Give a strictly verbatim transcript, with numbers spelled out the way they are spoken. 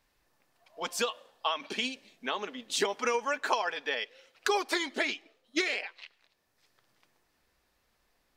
What's up? I'm Pete, and I'm gonna be jumping over a car today. Go Team Pete! Yeah!